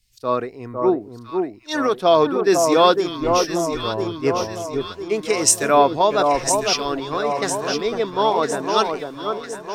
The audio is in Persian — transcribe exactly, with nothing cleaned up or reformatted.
گفتار امروز این رو تا حدود زیادی نشون داده بود. اینکه اضطراب‌ها و پریشانی‌هایی که همه ما آدمیان